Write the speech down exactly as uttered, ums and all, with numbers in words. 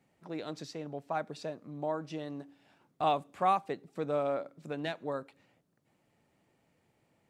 unsustainable five percent margin of profit for the for the network.